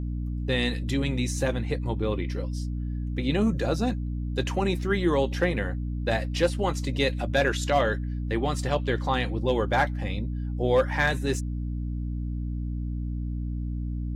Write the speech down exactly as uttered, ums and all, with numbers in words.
than doing these seven hip mobility drills. But you know who doesn't? The twenty-three-year-old trainer that just wants to get a better start, they wants to help their client with lower back pain, or has this